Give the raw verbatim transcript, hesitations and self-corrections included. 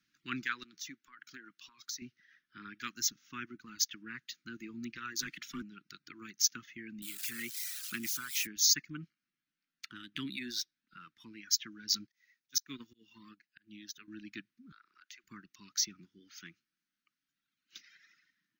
One gallon of two-part clear epoxy. I uh, got this at Fiberglass Direct. They're the only guys I could find the, the, the right stuff here in the U K. Manufacturer is Sycomen. Uh, don't use uh, polyester resin. Just go the whole hog and use a really good uh, two-part epoxy on the whole thing.